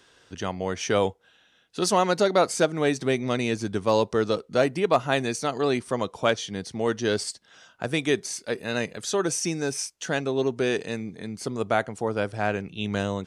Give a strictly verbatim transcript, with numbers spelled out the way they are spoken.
The John Morris Show. So this one, I'm going to talk about seven ways to make money as a developer. The, the idea behind this is not really from a question. It's more just, I think it's, and I, I've sort of seen this trend a little bit in, in some of the back and forth I've had in email and